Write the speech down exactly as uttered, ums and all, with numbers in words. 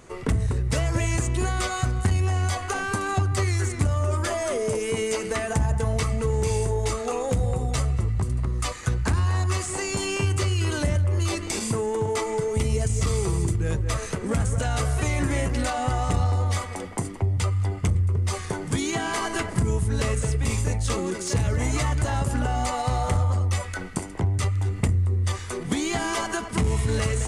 There is nothing about His glory that I don't know. I see He let me know. Yes, oh, the Rastafari love. We are the proof. Let's speak the truth. Chariot of love. We are the proof. Let's